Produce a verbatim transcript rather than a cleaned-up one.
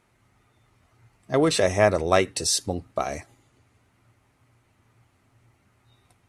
I wish I had a light to smoke by.